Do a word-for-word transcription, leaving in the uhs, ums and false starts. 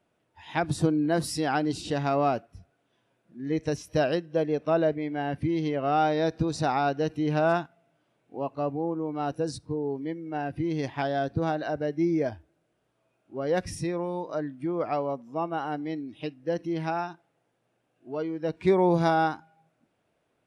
حبس النفس عن الشهوات لتستعد لطلب ما فيه غاية سعادتها وقبول ما تزكو مما فيه حياتها الأبدية، ويكسر الجوع والظمأ من حدتها، ويذكرها